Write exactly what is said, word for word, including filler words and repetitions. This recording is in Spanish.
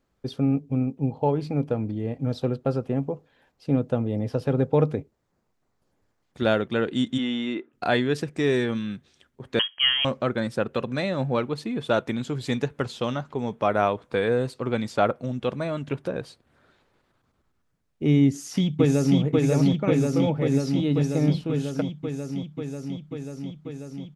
es un, un, un hobby, sino también, no es solo es pasatiempo, sino también es hacer deporte. Claro, claro. Y, y hay veces que mm, ustedes van a organizar torneos o algo así. O sea, ¿tienen suficientes personas como para ustedes organizar un torneo entre ustedes? Eh, sí, pues las mujeres, digamos que con estas mujeres, sí, ellas tienen sus,